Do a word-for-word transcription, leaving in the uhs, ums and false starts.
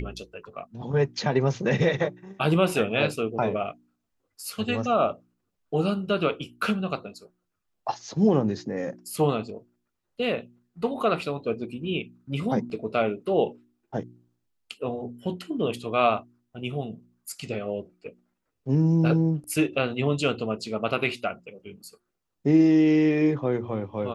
言われちゃったりとか。めっちゃありますね。ありますよね、はい、そういうことが。はい、それが、オランダでは一回もなかったんですよ。あ、そうなんですね。そうなんですよ。で、どこから来たのって言われたときに、日本って答えると、はいはい、ほとんどの人が、日本好きだよって。うーんつあの日本人の友達がまたできたってこと言うんですよ。ええー、はいはいはい。